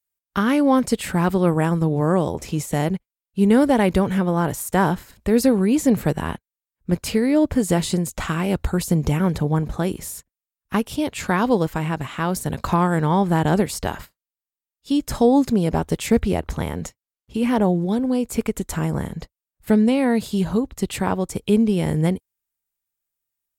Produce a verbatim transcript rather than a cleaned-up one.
I want to travel around the world, he said. You know that I don't have a lot of stuff. There's a reason for that. Material possessions tie a person down to one place. I can't travel if I have a house and a car and all of that other stuff. He told me about the trip he had planned. He had a one-way ticket to Thailand. From there, he hoped to travel to India and then